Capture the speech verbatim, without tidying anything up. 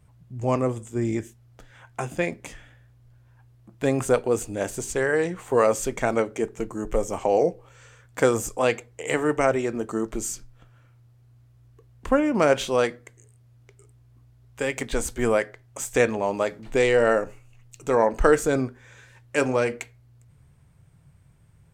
one of the, I think, things that was necessary for us to kind of get the group as a whole. Because, like, everybody in the group is pretty much, like, they could just be, like, standalone. Like, they're their own person. And, like,